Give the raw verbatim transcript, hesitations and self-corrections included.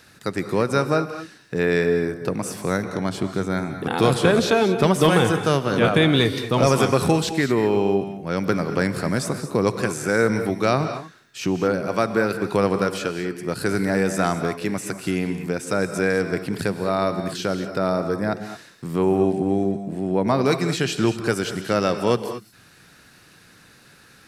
התחלתי לקרוא את זה אבל, תומאס פרנק או משהו כזה, השם שם, תומאס פרנק זה טוב, יתאים לי, אבל זה בחור שכאילו, היום בן ארבעים וחמש סך הכל, לא כזה מבוגר, שהוא עבד בערך בכל עבודה אפשרית, ואחרי זה נהיה יזם, והקים עסקים, ועשה את זה, והקים חברה, ונכשל איתה, ונהיה, והוא אמר, לא הגיוני שיש לופ כזה שנקרא לעבוד,